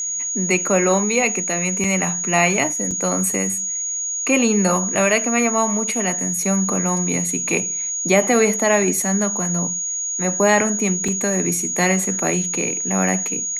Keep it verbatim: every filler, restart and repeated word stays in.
de Colombia, que también tiene las playas. Entonces, qué lindo. La verdad que me ha llamado mucho la atención Colombia, así que ya te voy a estar avisando cuando me pueda dar un tiempito de visitar ese país que la verdad que